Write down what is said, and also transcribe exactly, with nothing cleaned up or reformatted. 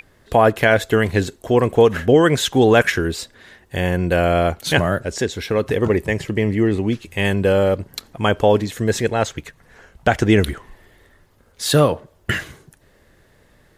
podcast during his quote-unquote boring school lectures. And uh, smart. Yeah, that's it. So shout out to everybody. Thanks for being viewers of the week. And uh, my apologies for missing it last week. Back to the interview. So